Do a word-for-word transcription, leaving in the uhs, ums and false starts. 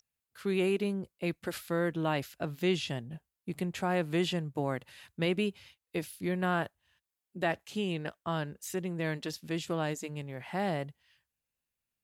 creating a preferred life, a vision. You can try a vision board. Maybe if you're not that keen on sitting there and just visualizing in your head,